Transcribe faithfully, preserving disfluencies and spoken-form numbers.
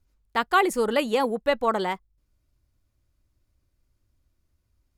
தக்காளி சோறுல ஏன் உப்பே போடல?